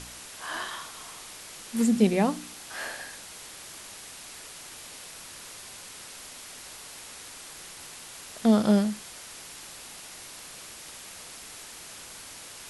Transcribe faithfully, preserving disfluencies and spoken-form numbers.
무슨 일이야? 응, 응.